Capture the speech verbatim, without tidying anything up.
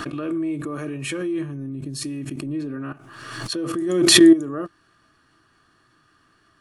let me go ahead and show you, and then you can see if you can use it or not. So if we go to the reference,